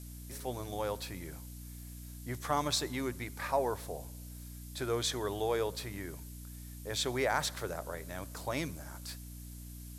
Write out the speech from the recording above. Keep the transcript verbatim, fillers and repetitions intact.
faithful and loyal to you. You promised that you would be powerful to those who are loyal to you. And so we ask for that right now. Claim that.